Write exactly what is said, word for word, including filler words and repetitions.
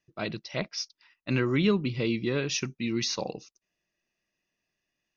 by the text and the real behavior should be resolved.